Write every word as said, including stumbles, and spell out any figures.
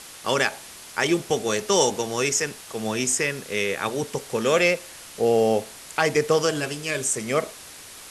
Ahora, hay un poco de todo, como dicen, como dicen eh, a gustos colores, o hay de todo en la viña del Señor.